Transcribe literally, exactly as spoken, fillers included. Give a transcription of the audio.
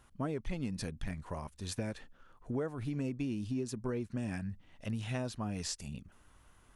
My opinion, said Pencroft, is that, whoever he may be, he is a brave man, and he has my esteem.